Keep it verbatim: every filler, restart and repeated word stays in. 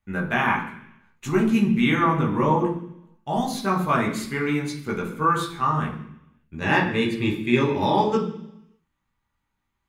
in the back, drinking beer on the road, all stuff I experienced for the first time. That makes me feel all the...